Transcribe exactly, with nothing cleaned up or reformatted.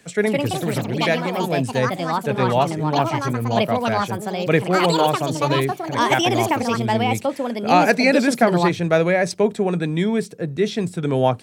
frustrating because there was a really bad game on Wednesday that they lost, that they lost in Washington in walk-off fashion. But a four one loss on Sunday. At the end of this conversation, by the way, I spoke to one of the newest. At the end of this conversation, by the way, I spoke to one of the newest additions to the Milwaukee